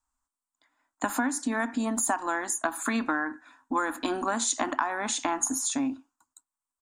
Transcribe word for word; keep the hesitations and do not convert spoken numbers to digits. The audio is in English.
The first European settlers of Freeburg were of English and Irish ancestry.